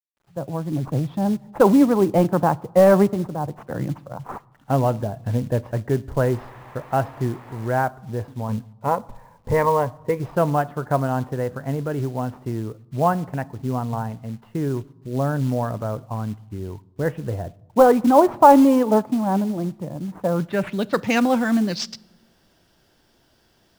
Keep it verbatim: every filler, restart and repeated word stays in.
the organization. So we really anchor back to everything's about experience for us. I love that. I think that's a good place for us to wrap this one up. Pamela, thank you so much for coming on today. For anybody who wants to, one, connect with you online, and two, learn more about OnCue, where should they head? Well, you can always find me lurking around in LinkedIn. So just look for Pamela Herman. There's